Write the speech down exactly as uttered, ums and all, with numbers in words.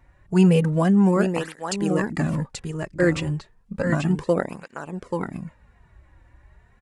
We made one more we made one to be let go, to be let go. Urgent, but urgent, not imploring, but not imploring.